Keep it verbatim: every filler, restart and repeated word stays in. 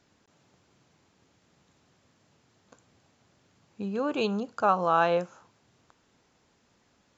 юрий николаев